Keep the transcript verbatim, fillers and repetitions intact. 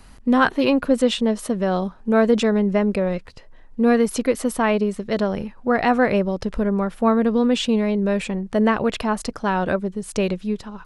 Not the Inquisition of Seville, nor the German Wehmgericht, nor the secret societies of Italy were ever able to put a more formidable machinery in motion than that which cast a cloud over the state of Utah.